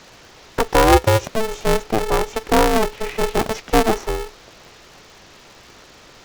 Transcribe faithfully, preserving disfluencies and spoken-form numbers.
Authorities insist that bicycle electrification is cumbersome.